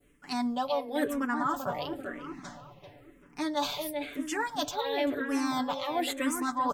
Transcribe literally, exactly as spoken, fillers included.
and no one wants what I'm offering. And, uh, and during a time when our stress level